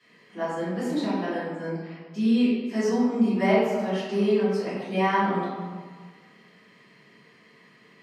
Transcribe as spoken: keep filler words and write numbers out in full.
sind, Wissenschaftlerinnen sind, die versuchen, die Welt zu verstehen und zu erklären und